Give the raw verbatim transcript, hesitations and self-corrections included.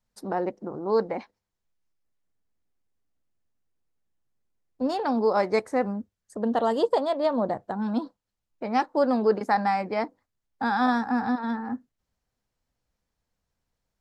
balik dulu deh. Ini nunggu ojek sebentar lagi, kayaknya dia mau datang nih. Kayaknya aku nunggu di sana aja. Uh, uh, uh, uh, uh.